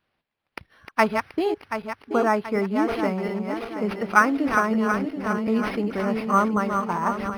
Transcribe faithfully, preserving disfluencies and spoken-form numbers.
I think I what I hear you saying is, is if I'm designing an asynchronous online class,